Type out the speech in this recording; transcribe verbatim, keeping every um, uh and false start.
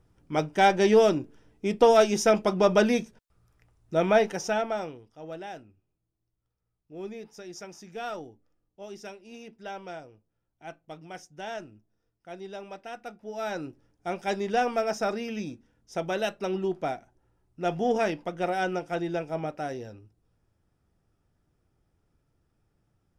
Magkagayon, ito ay isang pagbabalik na may kasamang kawalan. Ngunit sa isang sigaw o isang ihip lamang at pagmasdan, kanilang matatagpuan ang kanilang mga sarili sa balat ng lupa na buhay pagkaraan ng kanilang kamatayan.